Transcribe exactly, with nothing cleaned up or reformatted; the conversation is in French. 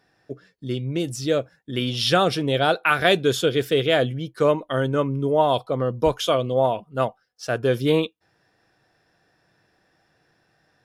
les médias, les gens en général arrêtent de se référer à lui comme un homme noir, comme un boxeur noir. Non, ça devient